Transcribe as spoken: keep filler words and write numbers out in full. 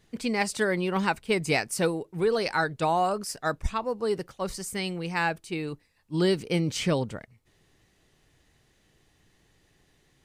Empty nester and you don't have kids yet. So really our dogs are probably the closest thing we have to live in children.